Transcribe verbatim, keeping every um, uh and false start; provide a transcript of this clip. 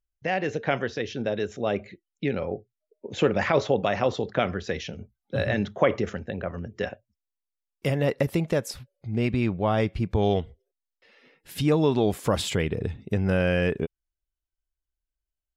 that is a conversation that is like, you know, sort of a household by household conversation, mm-hmm. and quite different than government debt. And I, I think that's maybe why people feel a little frustrated in the